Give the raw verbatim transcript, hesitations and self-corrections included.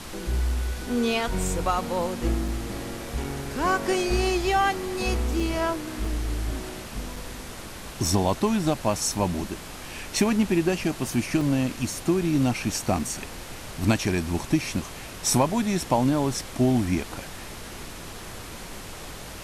Нет свободы, как ее не делай. Золотой запас свободы. Сегодня передача, посвященная истории нашей станции. В начале двухтысячных «Свободе» исполнялось полвека.